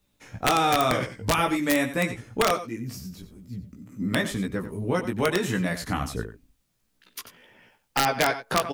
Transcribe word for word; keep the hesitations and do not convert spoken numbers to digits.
Uh, Bobby, man, thank you. Well, you mentioned it. What what is your next concert? I've got a couple